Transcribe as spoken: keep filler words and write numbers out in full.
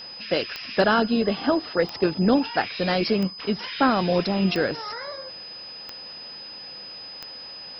but argue the health risk of not vaccinating is far more dangerous.